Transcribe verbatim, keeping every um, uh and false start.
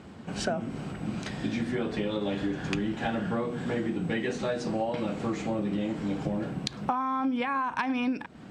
So. Did you feel, Taylor, like your three kind of broke maybe the biggest ice of all in that first one of the game from the corner? Um, yeah, I mean,